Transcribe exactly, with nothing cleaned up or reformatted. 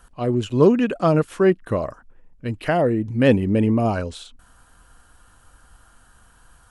I was loaded on a freight car and carried many, many miles.